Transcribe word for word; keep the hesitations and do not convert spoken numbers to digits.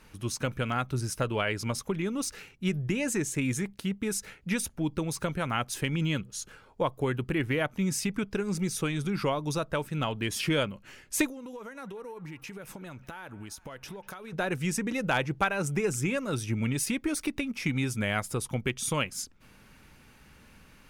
dos campeonatos estaduais masculinos e dezesseis equipes disputam os campeonatos femininos. O acordo prevê, a princípio, transmissões dos jogos até o final deste ano. Segundo o governador, o objetivo é fomentar o esporte local e dar visibilidade para as dezenas de municípios que têm times nestas competições.